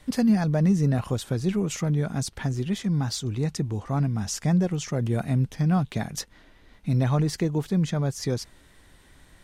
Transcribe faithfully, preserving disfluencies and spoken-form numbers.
آنتونی البنیزی نخست وزیر استرالیا از پذیرش مسئولیت بحران مسکن در استرالیا امتناع کرد. این در حالی است که گفته می شود سیاست